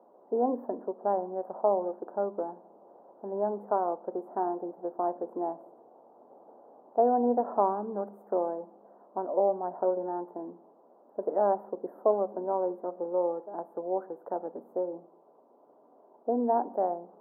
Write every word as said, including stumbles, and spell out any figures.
The infant will play near the hole of the cobra, and the young child put his hand into the viper's nest. They will neither harm nor destroy on all my holy mountain, for the earth will be full of the knowledge of the Lord as the waters cover the sea. In that day